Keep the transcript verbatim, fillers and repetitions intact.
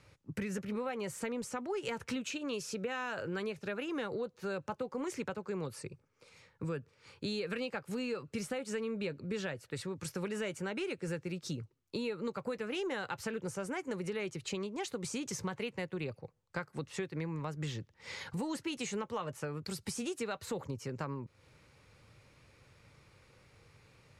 за пребывание с самим собой и отключение себя на некоторое время от потока мыслей, потока эмоций. Вот. И, вернее как, вы перестаете за ним бег, бежать. То есть вы просто вылезаете на берег из этой реки и ну, какое-то время абсолютно сознательно выделяете в течение дня, чтобы сидеть и смотреть на эту реку. Как вот все это мимо вас бежит. Вы успеете еще наплаваться. Вы просто посидите и вы обсохнете. Там...